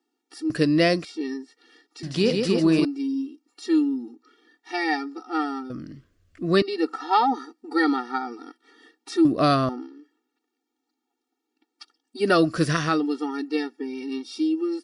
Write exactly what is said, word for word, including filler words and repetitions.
some connections to get, get to Wendy, to have um, Wendy to call Grandma Holler, to, um, you know, because Holler was on her deathbed, and she was